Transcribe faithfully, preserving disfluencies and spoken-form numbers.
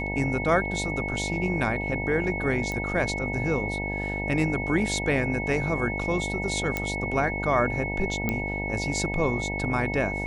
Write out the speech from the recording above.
in the darkness of the preceding night had barely grazed the crest of the hills, and in the brief span that they hovered close to the surface the black guard had pitched me, as he supposed, to my death.